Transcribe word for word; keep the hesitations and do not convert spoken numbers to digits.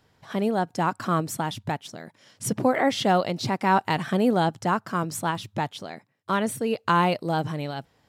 honeylove.com slash bachelor. Support our show and check out at honeylove.com slash bachelor. Honestly, I love Honeylove.